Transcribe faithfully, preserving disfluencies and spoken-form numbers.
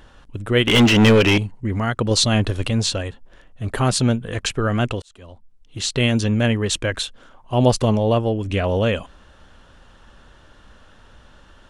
With great ingenuity, remarkable scientific insight, and consummate experimental skill, he stands in many respects almost on a level with Galileo.